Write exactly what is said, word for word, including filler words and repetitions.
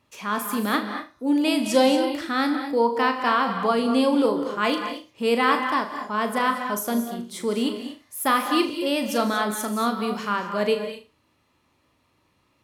छयासीमा उनले जैन खान कोकाका बैनेउलो भाइ हेरातका ख्वाजा हसनकी छोरी साहिब ए जमालसँग विवाह गरे।